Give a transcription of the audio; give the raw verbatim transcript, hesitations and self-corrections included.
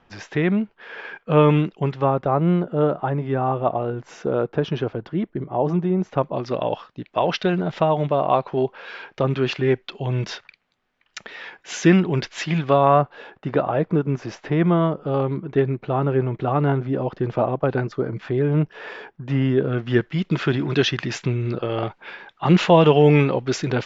System ähm, und war dann äh, einige Jahre als äh, technischer Vertrieb im Außendienst, habe also auch die Baustellenerfahrung bei Arco dann durchlebt und Sinn und Ziel war, die geeigneten Systeme ähm, den Planerinnen und Planern wie auch den Verarbeitern zu empfehlen, die äh, wir bieten für die unterschiedlichsten äh, Anforderungen, ob es in der